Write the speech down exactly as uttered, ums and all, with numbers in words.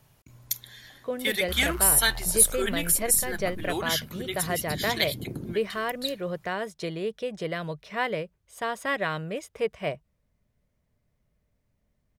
कुंड जलप्रपात, जिसे मंझर का जलप्रपात भी कहा जाता है, बिहार में रोहतास जिले के जिला मुख्यालय सासाराम में स्थित है।